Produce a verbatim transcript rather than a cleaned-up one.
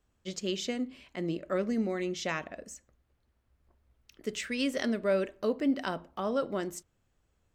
vegetation and the early morning shadows. The trees and the road opened up all at once